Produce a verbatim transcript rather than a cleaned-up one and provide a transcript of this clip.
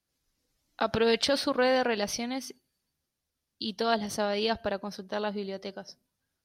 Aprovechó su red de relaciones y todas las abadías para consultar las bibliotecas.